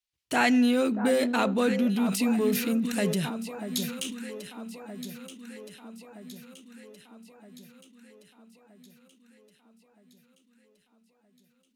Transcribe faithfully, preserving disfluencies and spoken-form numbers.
Ta ni ó gbé abọ́ dúdú tí mo fi ń tajà?